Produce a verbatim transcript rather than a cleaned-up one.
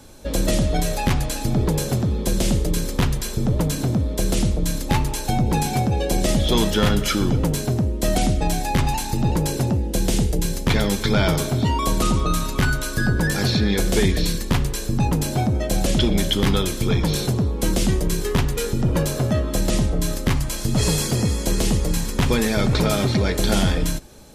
Soldier and true. Count clouds. I seen your face. It took me to another place. Funny how clouds like time